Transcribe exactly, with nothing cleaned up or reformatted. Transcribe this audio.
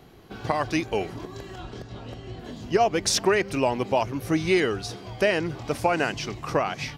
Party over. Jobbik scraped along the bottom for years. Then the financial crash.